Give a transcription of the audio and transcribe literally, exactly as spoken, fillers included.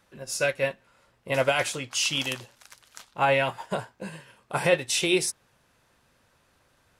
in a second. And I've actually cheated. I um, I had to chase